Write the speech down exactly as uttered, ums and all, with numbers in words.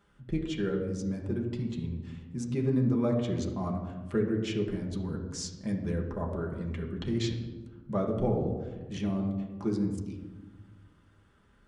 A picture of his method of teaching is given in the lectures on Frédéric Chopin's works and their proper interpretation by the Pole Jan Kleczynski.